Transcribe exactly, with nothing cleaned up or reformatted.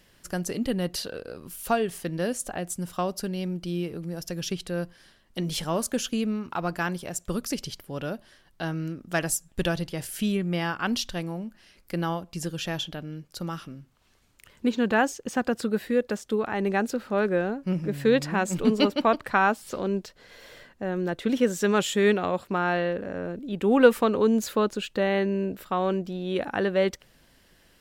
das ganze Internet äh, voll findest, als eine Frau zu nehmen, die irgendwie aus der Geschichte nicht rausgeschrieben, aber gar nicht erst berücksichtigt wurde, ähm, weil das bedeutet ja viel mehr Anstrengung, genau diese Recherche dann zu machen. Nicht nur das, es hat dazu geführt, dass du eine ganze Folge mhm. gefüllt hast unseres Podcasts und ähm, natürlich ist es immer schön, auch mal äh, Idole von uns vorzustellen, Frauen, die alle Welt